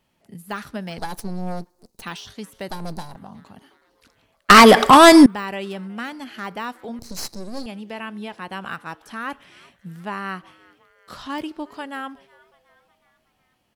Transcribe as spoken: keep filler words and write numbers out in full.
زخم معده‌تون رو تشخیص بدم و درمان کنم. الان برای من هدف اون پیشگیری، یعنی برم یه قدم عقب‌تر و کاری بکنم